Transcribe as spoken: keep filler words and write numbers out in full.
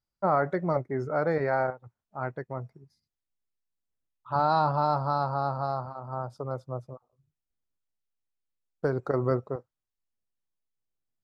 Arctic monkeys, अरे यार, Arctic monkeys. हाँ हाँ हाँ हाँ हाँ हाँ हाँ, सुना सुना सुना। बिल्कुल बिल्कुल।